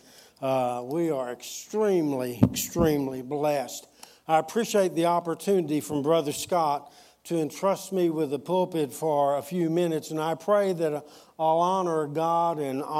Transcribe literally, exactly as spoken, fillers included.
Uh, we are extremely, extremely blessed. I appreciate the opportunity from Brother Scott to entrust me with the pulpit for a few minutes, and I pray that I'll honor God and